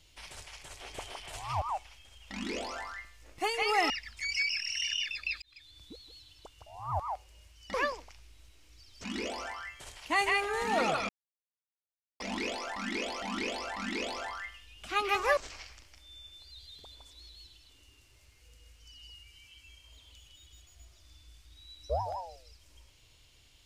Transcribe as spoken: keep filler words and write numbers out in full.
Penguin! Kangaroo! Kangaroo!